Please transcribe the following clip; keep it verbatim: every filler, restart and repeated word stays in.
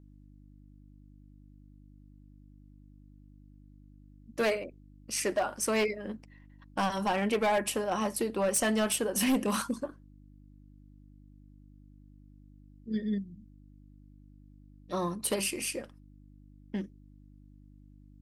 对，是的，所以，嗯，反正这边儿吃的还最多，香蕉吃的最多。嗯嗯嗯，确实是，嗯。